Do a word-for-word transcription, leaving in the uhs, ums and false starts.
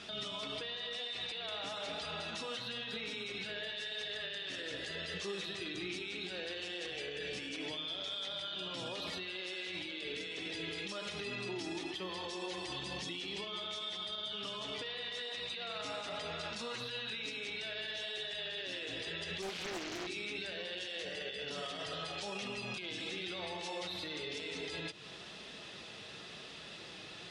उनके दिलों से